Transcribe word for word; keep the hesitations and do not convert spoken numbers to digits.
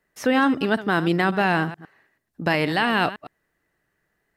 מסוים, אם את מאמינה באלה,